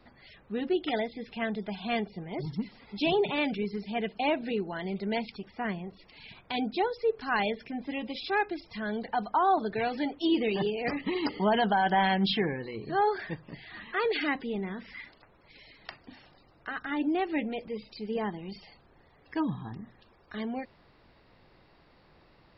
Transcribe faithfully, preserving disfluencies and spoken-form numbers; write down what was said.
Ruby Gillis is counted the handsomest, mm-hmm. Jane Andrews is head of everyone in domestic science, and Josie Pye is considered the sharpest-tongued of all the girls in either year. What about Anne Shirley? Oh, I'm happy enough. I- I'd never admit this to the others. Go on. I'm working...